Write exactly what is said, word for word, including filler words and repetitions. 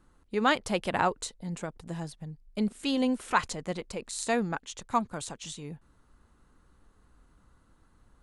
You might take it out, interrupted the husband, in feeling flattered that it takes so much to conquer such as you.